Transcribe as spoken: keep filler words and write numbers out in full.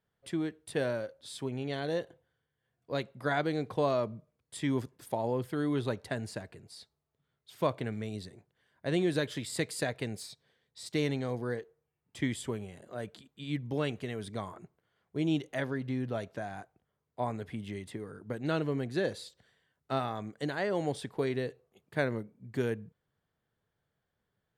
to it to swinging at it. Like grabbing a club to follow through was like ten seconds. It's fucking amazing. I think it was actually six seconds standing over it to swing it. Like you'd blink and it was gone. We need every dude like that on the P G A Tour, but none of them exist. Um, and I almost equate it kind of a good